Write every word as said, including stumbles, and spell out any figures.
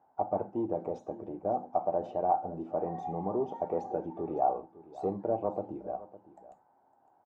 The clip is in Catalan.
A partir d'aquesta crida apareixerà en diferents números aquesta editorial, sempre repetida.